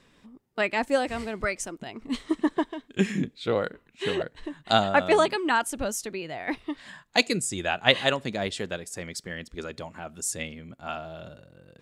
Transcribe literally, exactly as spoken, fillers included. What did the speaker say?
Like, I feel like I'm going to break something. Sure, sure. Um, I feel like I'm not supposed to be there. I can see that. I, I don't think I shared that same experience because I don't have the same uh,